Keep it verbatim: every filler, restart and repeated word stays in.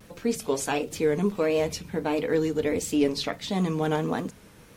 preschool sites here in Emporia to provide early literacy instruction and one-on-one.